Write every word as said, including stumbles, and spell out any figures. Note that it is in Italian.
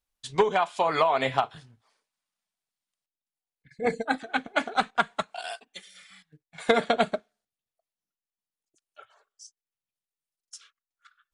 Sbuca follonica.